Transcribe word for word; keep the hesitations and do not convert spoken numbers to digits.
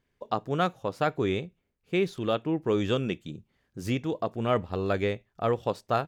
আপোনাক সঁচাকৈয়ে সেই চোলাটোৰ প্ৰয়োজন নেকি যিটো আপোনাৰ ভাল লাগে আৰু সস্তা